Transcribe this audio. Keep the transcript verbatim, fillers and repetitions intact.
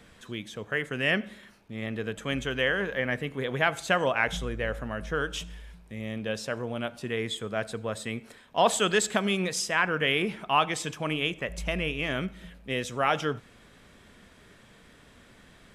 this week. So pray for them. And uh, the twins are there, and I think we we have several actually there from our church, and uh, several went up today, so that's a blessing. Also, this coming Saturday, August the twenty-eighth at ten a.m. is Roger